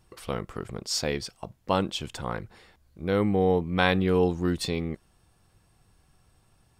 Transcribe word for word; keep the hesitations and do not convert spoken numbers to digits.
flow improvement. Saves a bunch of time. No more manual routing.